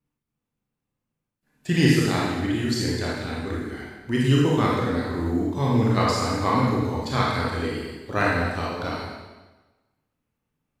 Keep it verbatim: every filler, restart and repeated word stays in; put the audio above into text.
ที่นี่สถานีวิทยุเสียงจากทหารเรือวิทยุเพื่อความตระหนักรู้ข้อมูลข่าวสารความมั่นคงของชาติทางทะเลรายงานข่าวอากาศ